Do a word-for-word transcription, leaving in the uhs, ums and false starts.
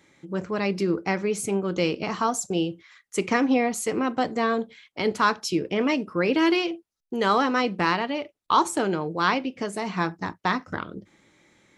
with what I do every single day. It helps me to come here, sit my butt down and talk to you. Am I great at it? No. Am I bad at it? Also no. Why? Because I have that background.